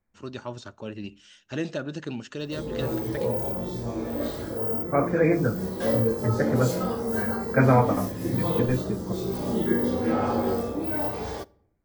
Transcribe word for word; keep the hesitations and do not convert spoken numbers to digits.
المفروض يحافظ على الكواليتي دي. هل انت قابلتك المشكله دي قبل كده في كنتاكي؟ اه كتيرة جدا، مش كنتاكي بس، كذا مطعم مش كده في القصة.